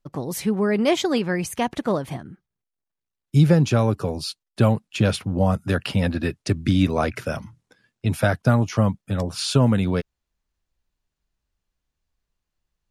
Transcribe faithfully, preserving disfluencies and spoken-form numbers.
evangelicals who were initially very skeptical of him. Evangelicals don't just want their candidate to be like them. In fact, Donald Trump, in so many ways,